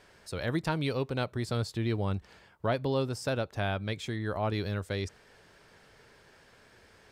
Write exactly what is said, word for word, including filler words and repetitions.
So every time you open up PreSonus Studio One, right below the Setup tab, make sure your audio interface